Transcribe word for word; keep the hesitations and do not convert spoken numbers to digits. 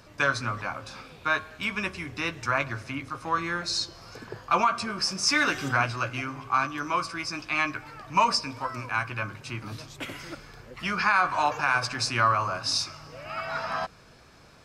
There's no doubt. But even if you did drag your feet for four years, I want to sincerely congratulate you on your most recent and most important academic achievement. You have all passed your C R L S.